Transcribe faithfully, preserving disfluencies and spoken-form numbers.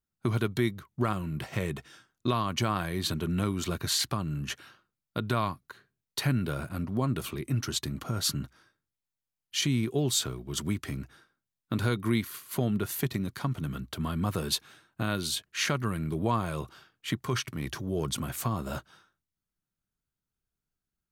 who had a big, round head, large eyes and a nose like a sponge, a dark, tender and wonderfully interesting person. She also was weeping, and her grief formed a fitting accompaniment to my mother's, as, shuddering the while, she pushed me towards my father.